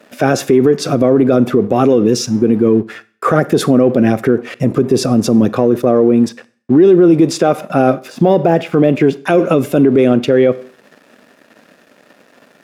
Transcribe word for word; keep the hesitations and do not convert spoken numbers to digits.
fast favorites. I've already gone through a bottle of this. I'm going to go crack this one open after and put this on some of my cauliflower wings. Really, really good stuff. Uh, small batch fermenters out of Thunder Bay, Ontario.